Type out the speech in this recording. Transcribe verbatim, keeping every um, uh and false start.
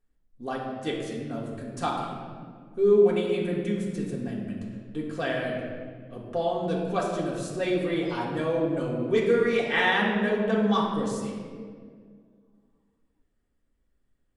like Dixon of Kentucky, who, when he introduced his amendment, declared, "Upon the question of slavery, I know no Whiggery and no democracy."